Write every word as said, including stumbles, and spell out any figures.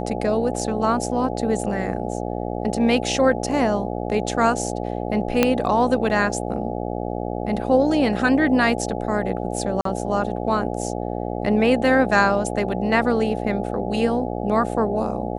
to go with Sir Launcelot to his lands, and to make short tale, they trussed and paid all that would ask them. And wholly an hundred knights departed with Sir Launcelot at once, and made their avows they would never leave him for weal nor for woe.